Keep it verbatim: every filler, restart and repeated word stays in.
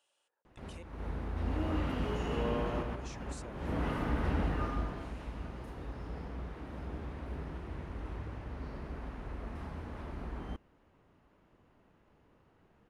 The king. Wash yourself.